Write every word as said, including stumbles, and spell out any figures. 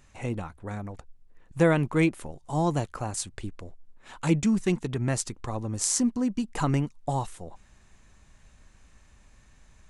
Haydock rattled. "They're ungrateful, all that class of people. I do think the domestic problem is simply becoming awful."